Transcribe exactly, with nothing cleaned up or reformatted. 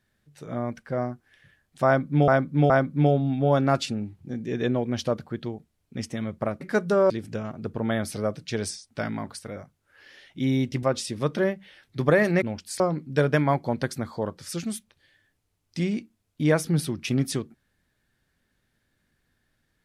а, така. Това е моят мо, мо, мо, начин, едно от нещата, които наистина ме правят. Нека да, да, да променям средата чрез тая малка среда. И ти обаче си вътре. Добре, не ще да дадем малко контекст на хората. Всъщност, ти и аз сме съученици от